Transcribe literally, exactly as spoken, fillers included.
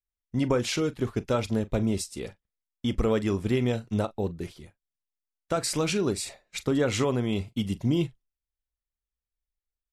небольшое трехэтажное поместье и проводил время на отдыхе. Так сложилось, что я с женами и детьми